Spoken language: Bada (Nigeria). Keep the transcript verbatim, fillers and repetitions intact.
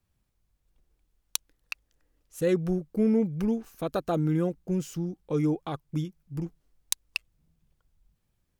Saibu kunu blu fatata million kunsu oyo akpi blu.